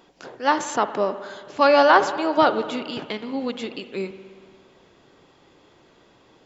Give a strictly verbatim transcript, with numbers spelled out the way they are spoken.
Last supper. For your last meal, what would you eat and who would you eat with?